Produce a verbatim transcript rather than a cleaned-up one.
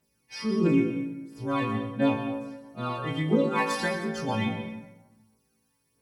Truly thriving. Now, uh, if you will, Acts chapter twenty.